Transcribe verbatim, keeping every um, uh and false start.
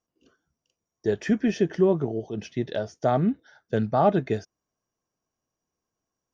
Der typische Chlorgeruch entsteht erst dann, wenn Badegäste